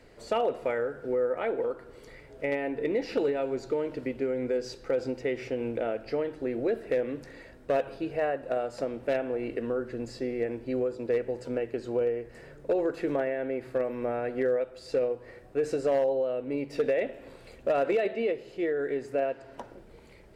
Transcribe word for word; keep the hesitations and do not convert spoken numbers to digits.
Solid Fire, where I work, and initially I was going to be doing this presentation uh, jointly with him, but he had uh, some family emergency and he wasn't able to make his way over to Miami from uh, Europe, so this is all uh, me today. Uh, the idea here is that